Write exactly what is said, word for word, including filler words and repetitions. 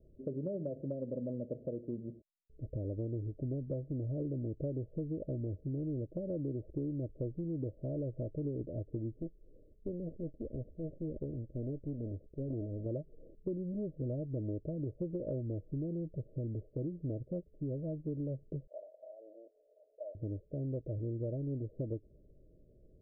ښځینه او ماشومانو درملنه ترسره کېږي. د طالبانو حکومت داسې مهال د معتادو ښځو او ماشومانو لپاره د روغتیایي مرکزونو د فعاله ساتلو ادعا کوي چې د مسلکي اساسو او امکاناتو د نشتوالي له امله د نیمروز ولایت د معتادو ښځو او ماشومانو په سربستریز مرکز کې یوازې لس افغانستان د تحلیلګرانو د شبکې